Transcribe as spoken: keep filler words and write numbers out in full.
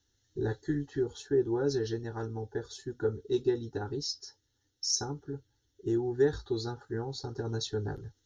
La culture suédoise est généralement perçue comme égalitariste, simple et ouverte aux influences internationales.